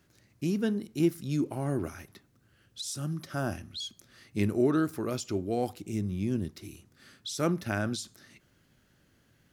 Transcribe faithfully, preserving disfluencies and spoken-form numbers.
Even if you are right, sometimes in order for us to walk in unity, sometimes